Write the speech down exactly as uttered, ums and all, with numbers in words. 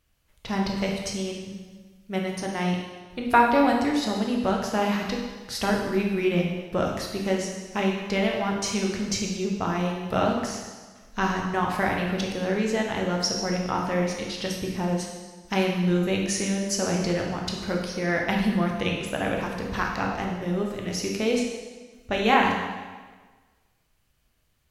ten to fifteen minutes a night. In fact, I went through so many books that I had to start rereading books because I didn't want to continue buying books, uh, not for any particular reason. I love supporting authors. It's just because I am moving soon, so I didn't want to procure any more things that I would have to pack up and move in a suitcase. But yeah,